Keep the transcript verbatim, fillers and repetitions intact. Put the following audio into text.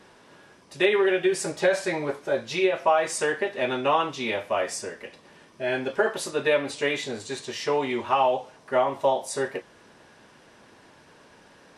Today we're going to do some testing with a G F I circuit and a non-G F I circuit. And the purpose of the demonstration is just to show you how ground fault circuit